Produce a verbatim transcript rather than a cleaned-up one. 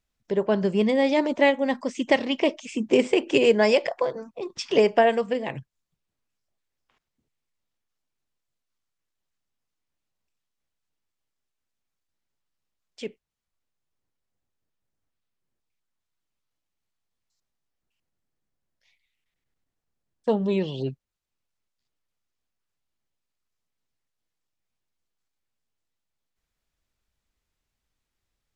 pero cuando viene de allá me trae algunas cositas ricas, exquisiteces que no hay acá pues, en Chile para los veganos. Sí. Son muy ricos.